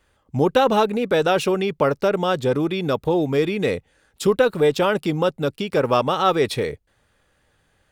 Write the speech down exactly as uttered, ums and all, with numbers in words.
મોટાભાગની પેદાશોની પડતરમાં જરૂરી નફો ઉમેરીને છૂટક વેચાણ કિંમત નક્કી કરવામાં આવે છે.